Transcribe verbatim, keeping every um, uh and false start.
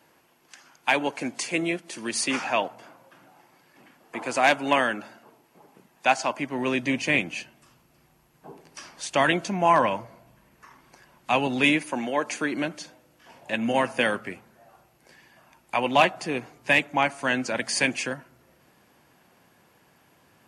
I will continue to receive help because I have learned that's how people really do change. Starting tomorrow, I will leave for more treatment and more therapy. I would like to thank my friends at Accenture